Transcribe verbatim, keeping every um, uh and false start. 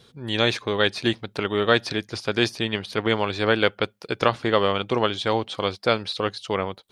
nii Naiskodukaitse liikmetele kui ka kaitseliitlastele ja teistele inimestele võimalusi ja väljaõpet, et rahva igapäevane turvalisus ja ohutusalased teadmised oleksid suuremad.